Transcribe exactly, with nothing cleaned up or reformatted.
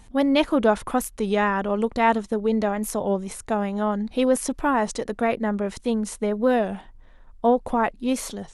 When Nekhludoff crossed the yard or looked out of the window and saw all this going on, he was surprised at the great number of things there were, all quite useless.